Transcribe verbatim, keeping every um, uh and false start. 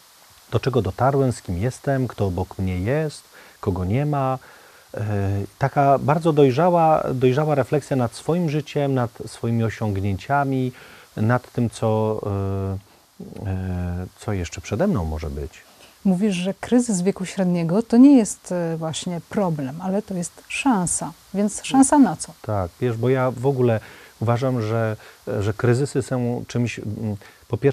do czego dotarłem, z kim jestem, kto obok mnie jest, kogo nie ma. Taka bardzo dojrzała, dojrzała refleksja nad swoim życiem, nad swoimi osiągnięciami, nad tym, co, co jeszcze przede mną może być. Mówisz, że kryzys wieku średniego to nie jest właśnie problem, ale to jest szansa. Więc szansa na co? Tak, wiesz, bo ja w ogóle uważam, że, że kryzysy są czymś, po pierwsze,